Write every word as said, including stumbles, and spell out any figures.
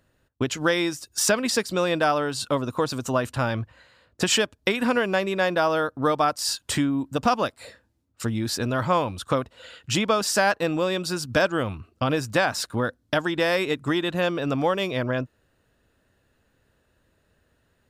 which raised seventy-six million dollars over the course of its lifetime to ship eight hundred ninety-nine dollars robots to the public for use in their homes. Quote, Jibo sat in Williams's bedroom on his desk, where every day it greeted him in the morning and ran